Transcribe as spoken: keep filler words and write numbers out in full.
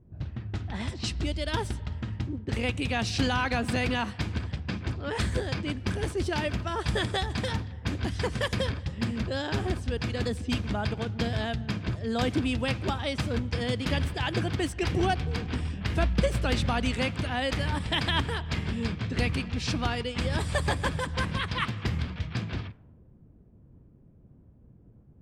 Spürt ihr das? Ein dreckiger Schlagersänger. Den fress ich einfach. Es wird wieder eine Siegenbahnrunde. Ähm, Leute wie Wackwise und äh, die ganzen anderen Missgeburten. Verpisst euch mal direkt, Alter. Dreckigen Schweine, ihr.